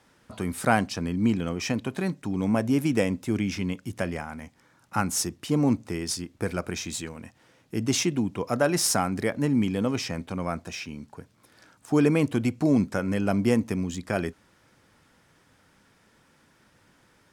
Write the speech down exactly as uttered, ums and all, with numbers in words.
nato in Francia nel millenovecentotrentuno ma di evidenti origini italiane, anzi piemontesi per la precisione, e deceduto ad Alessandria nel millenovecentonovantacinque. Fu elemento di punta nell'ambiente musicale